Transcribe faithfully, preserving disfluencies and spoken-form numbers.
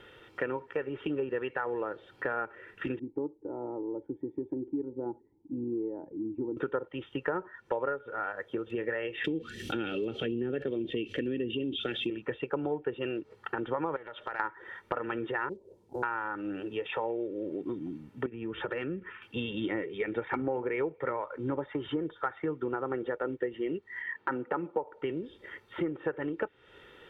que no quedessin gairebé taules, que fins i tot eh, l'associació Sant Quirze i, i Joventut Artística, pobres, eh, aquí els hi agraeixo eh, la feinada que van fer, que no era gens fàcil i que sé que molta gent ens vam haver d'esperar per menjar, eh, i això ho, vull dir, ho sabem i, i, i ens sap molt greu, però no va ser gens fàcil donar de menjar tanta gent en tan poc temps sense tenir cap